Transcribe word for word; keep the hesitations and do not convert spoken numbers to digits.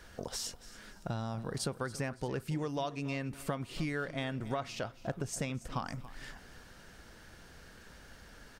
Uh, right, so for example, if you were logging in from here and Russia at the same time,